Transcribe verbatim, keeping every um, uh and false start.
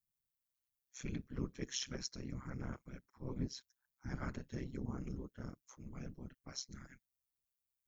Philipp Ludwigs Schwester Johanna Walpurgis heiratete Johann Lothar von Walbott-Wassenheim.